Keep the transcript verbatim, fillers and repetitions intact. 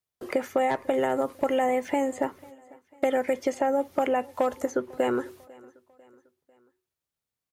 que fue apelado por la defensa, pero rechazado por la Corte Suprema.